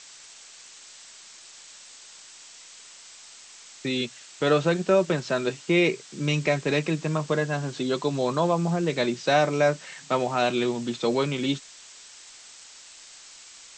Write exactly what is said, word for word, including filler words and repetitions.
Sí, pero ¿sabes qué estaba pensando? Es que me encantaría que el tema fuera tan sencillo como no vamos a legalizarlas, vamos a darle un visto bueno y listo.